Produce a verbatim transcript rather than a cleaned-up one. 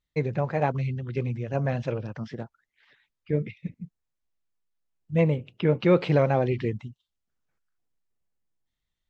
नहीं देता हूँ, खैर आपने हिंट मुझे नहीं दिया था, मैं आंसर बताता हूँ सीधा। क्योंकि नहीं नहीं, क्योंकि वो खिलौना वाली ट्रेन थी।